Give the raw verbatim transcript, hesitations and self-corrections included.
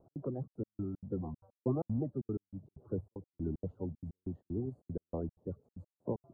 Le commerce de demain. On a une méthodologie très forte, le merchandising chez nous, c'est d'avoir une expertise forte